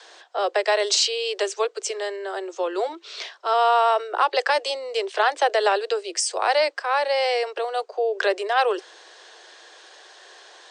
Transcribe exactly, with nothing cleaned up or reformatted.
pe care îl și dezvolt puțin în, în volum, a plecat din, din Franța, de la Ludovic Soare, care împreună cu grădinarul